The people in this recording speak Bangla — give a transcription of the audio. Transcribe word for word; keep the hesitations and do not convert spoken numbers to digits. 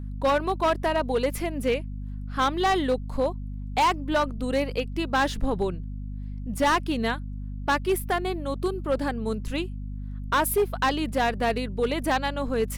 কর্মকর্তারা বলেছেন যে হামলার লক্ষ্য এক ব্লক দূরের একটি বাসভবন, যা কিনা পাকিস্তানের নতুন প্রধানমন্ত্রী আসিফ আলি জারদারির বলে জানানো হয়েছে।